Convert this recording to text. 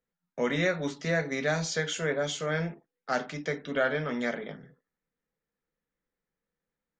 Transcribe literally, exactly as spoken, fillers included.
Horiek guztiak dira sexu-erasoen arkitekturaren oinarrian.